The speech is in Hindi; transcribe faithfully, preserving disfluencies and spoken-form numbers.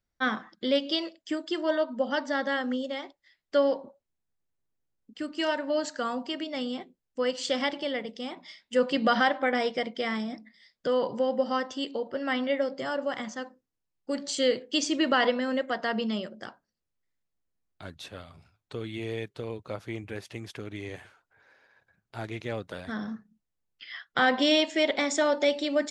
हाँ, लेकिन क्योंकि वो लोग बहुत ज्यादा अमीर हैं, तो क्योंकि और वो उस गांव के भी नहीं है, वो एक शहर के लड़के हैं जो कि बाहर पढ़ाई करके आए हैं। तो वो बहुत ही ओपन माइंडेड होते हैं, और वो ऐसा कुछ किसी भी बारे में उन्हें पता भी नहीं होता। अच्छा, तो ये तो काफ़ी इंटरेस्टिंग स्टोरी है। आगे क्या होता है? हाँ, आगे फिर ऐसा होता है कि वो